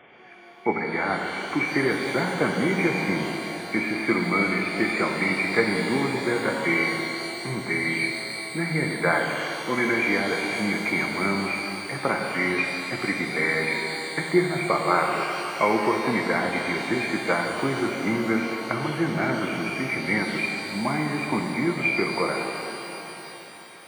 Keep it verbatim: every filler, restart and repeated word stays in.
Obrigado por ser exatamente assim. Esse ser humano especialmente carinhoso e verdadeiro. Um beijo. Na realidade, homenagear assim a quem amamos é prazer, é privilégio, é ter nas palavras a oportunidade de exercitar coisas lindas armazenadas nos sentimentos mais escondidos pelo coração.